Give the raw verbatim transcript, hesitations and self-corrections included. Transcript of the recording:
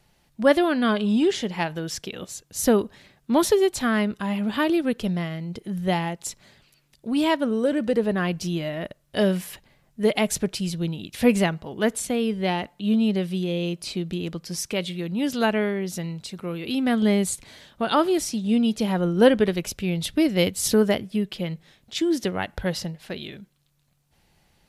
whether or not you should have those skills. So most of the time, I highly recommend that we have a little bit of an idea of the expertise we need. For example, let's say that you need a V A to be able to schedule your newsletters and to grow your email list. Well, obviously, you need to have a little bit of experience with it so that you can choose the right person for you.